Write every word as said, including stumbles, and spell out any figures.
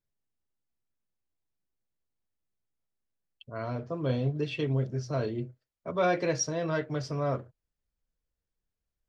Ah, também, deixei muito disso aí. Acaba vai crescendo, vai começando a